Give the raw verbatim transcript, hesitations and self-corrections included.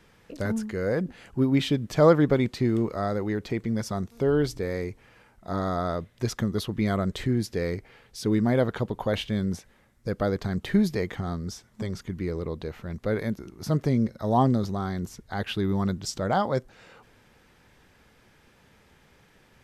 That's good. We we should tell everybody too uh, that we are taping this on Thursday. Uh, this can, this will be out on Tuesday, so we might have a couple questions that by the time Tuesday comes, things could be a little different. But and something along those lines, actually, we wanted to start out with.